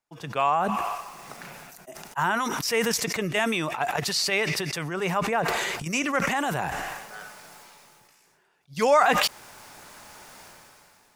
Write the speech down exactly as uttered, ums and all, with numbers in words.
to God. I don't say this to condemn you. I, I just say it to, to really help you out. You need to repent of that. You're a